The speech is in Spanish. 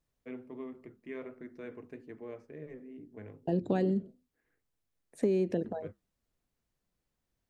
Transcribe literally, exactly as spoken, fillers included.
dar un poco de perspectiva respecto a deportes que puedo hacer y bueno, Tal cual. Sí, tal cual. súper.